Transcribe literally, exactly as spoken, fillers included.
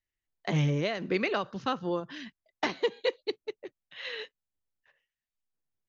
É, bem melhor, por favor.